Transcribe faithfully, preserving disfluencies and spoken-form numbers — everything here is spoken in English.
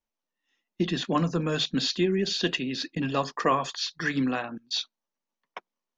It is one of the most mysterious cities in Lovecraft's Dreamlands.